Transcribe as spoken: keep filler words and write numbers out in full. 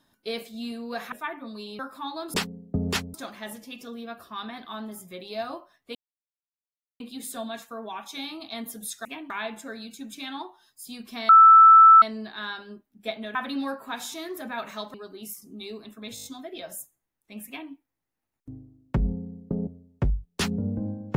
If you have tried when we columns, don't hesitate to leave a comment on this video. Thank Thank you so much for watching, and subscribe to our YouTube channel so you can um, get notified. Have any more questions about helping release new informational videos? Thanks again.